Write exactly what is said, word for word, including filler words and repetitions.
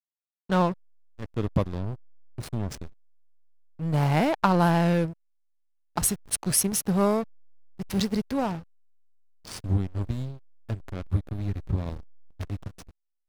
No. Jak to dopadlo? Usnula jsi? Ne, ale asi zkusím z toho vytvořit rituál. Svůj nový M K dva rituál. Meditace.